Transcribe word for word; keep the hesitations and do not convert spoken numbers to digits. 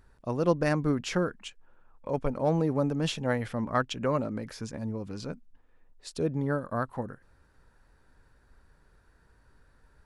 A little bamboo church, open only when the missionary from Archidona makes his annual visit, stood near our quarter.